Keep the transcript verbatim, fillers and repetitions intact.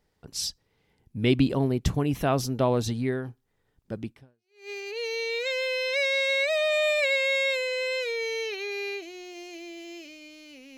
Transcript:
maybe only twenty thousand dollars a year, but because